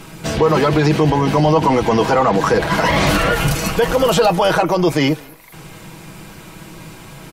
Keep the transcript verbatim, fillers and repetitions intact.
Bueno, yo al principio un poco incómodo con que condujera una mujer. ¿Ves cómo no se la puede dejar conducir?